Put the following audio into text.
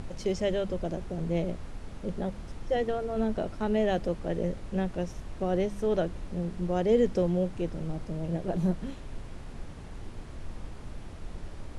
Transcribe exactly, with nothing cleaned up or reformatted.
駐車場とかだったんで、でなんか駐車場のなんかカメラとかでなんかバレそうだ、うんバレると思うけどなと思いながら